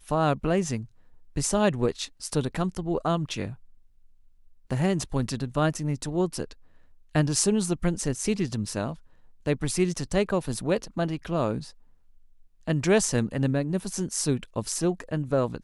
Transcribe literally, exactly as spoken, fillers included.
fire blazing, beside which stood a comfortable armchair. The hands pointed invitingly towards it, and as soon as the prince had seated himself, they proceeded to take off his wet, muddy clothes and dress him in a magnificent suit of silk and velvet.